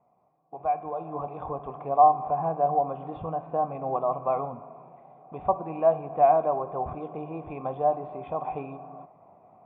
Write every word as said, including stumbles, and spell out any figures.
وبعد أيها الإخوة الكرام، فهذا هو مجلسنا الثامن والأربعون بفضل الله تعالى وتوفيقه في مجالس شرح